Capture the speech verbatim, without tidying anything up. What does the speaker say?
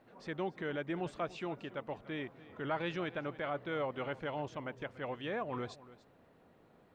C'est donc la démonstration qui est apportée que la région est un opérateur de référence en matière ferroviaire. On le